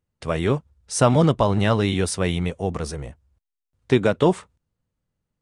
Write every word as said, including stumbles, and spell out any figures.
Твое само наполняло ее своими образами. Ты готов?